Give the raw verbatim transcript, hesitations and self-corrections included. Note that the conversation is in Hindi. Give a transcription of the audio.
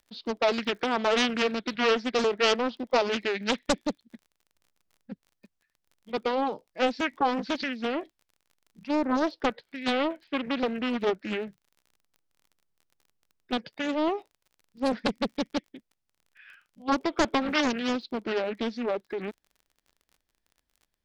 उसको काली कहते हैं, हमारे इंडिया में तो जो ऐसे कलर का है ना उसको काला ही कहेंगे। बताओ, ऐसे कौन सी चीज है जो रोज कटती है फिर भी लंबी हो जाती है? कटती है वो वो तो खत्म भी होनी है उसको तो यार, कैसी बात कर रहे हो।